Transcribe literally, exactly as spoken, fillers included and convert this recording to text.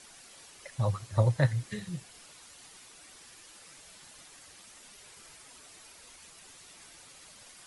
Không, không.